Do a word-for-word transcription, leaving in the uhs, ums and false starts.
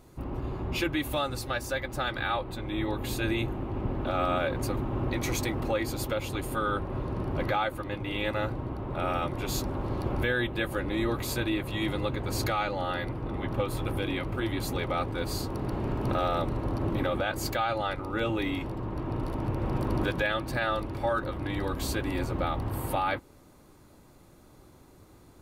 Should be fun. This is my second time out to New York City. Uh, it's an interesting place, especially for a guy from Indiana. Um, just very different. New York City, if you even look at the skyline, and we posted a video previously about this, um, you know, that skyline really, the downtown part of New York City is about five